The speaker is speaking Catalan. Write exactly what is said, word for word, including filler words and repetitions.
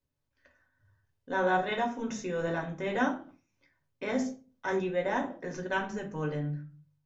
La darrera funció de l'antera és alliberar els grans de pol·len.